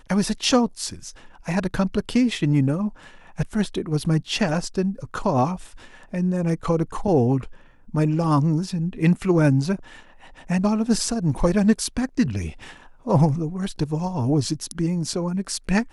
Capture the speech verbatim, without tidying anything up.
I was at Schultz's. I had a complication, you know. At first it was my chest and a cough, and then I caught a cold, my lungs and influenza, and all of a sudden, quite unexpectedly. Oh, the worst of all was its being so unexpected.